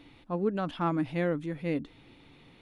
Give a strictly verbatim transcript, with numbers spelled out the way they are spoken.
I would not harm a hair of your head.